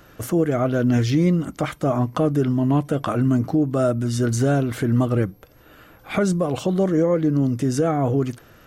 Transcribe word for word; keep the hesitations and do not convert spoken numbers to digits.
ثوري على ناجين تحت أنقاض المناطق المنكوبة بالزلزال في المغرب. حزب الخضر يعلن انتزاعه